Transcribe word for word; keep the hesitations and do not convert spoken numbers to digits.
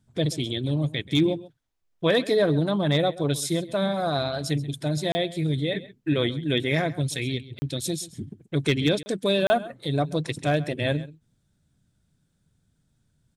persiguiendo un objetivo. Puede que de alguna manera, por cierta circunstancia X o Y, lo, lo llegues a conseguir. Entonces, lo que Dios te puede dar es la potestad de tener